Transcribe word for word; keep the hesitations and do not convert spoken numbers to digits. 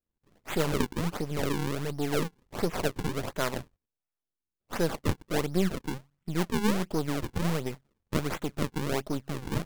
що американців на війні не було, що схопні застави. Це з-під Ординський бути війникові установі та виступати на окультні дні